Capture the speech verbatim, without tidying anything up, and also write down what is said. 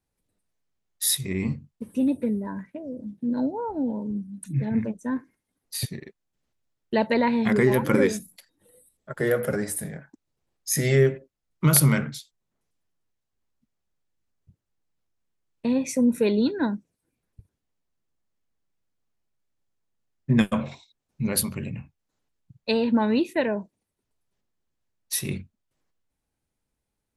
Sí, Tiene pelaje. No, déjame ujú, pensar. sí. La pelaje es Acá ya largo. perdiste. Acá ya perdiste ya. Sí, más o menos. Es un felino. No, no es un felino. Es mamífero. Sí,